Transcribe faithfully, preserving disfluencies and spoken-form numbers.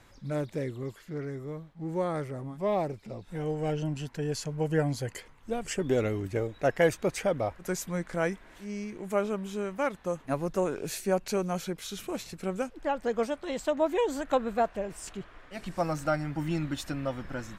na tego, którego uważam. Warto. Ja uważam, że to jest obowiązek. Zawsze biorę udział. Taka jest potrzeba. To jest mój kraj i uważam, że warto. A bo to świadczy o naszej przyszłości, prawda? Dlatego, że to jest obowiązek obywatelski. Jaki pana zdaniem powinien być ten nowy prezydent?